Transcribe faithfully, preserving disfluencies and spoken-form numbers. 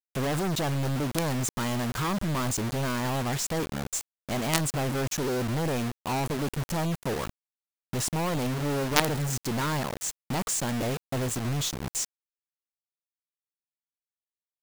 The reverend gentleman begins by an uncompromising denial of our statements, and ends by virtually admitting all that we contend for. This morning we will write of his denials, next Sunday of his admissions.